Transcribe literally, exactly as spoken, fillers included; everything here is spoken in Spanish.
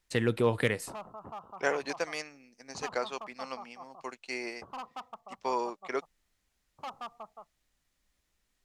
hacer lo que vos querés. Claro, yo también en ese caso opino lo mismo porque, tipo, creo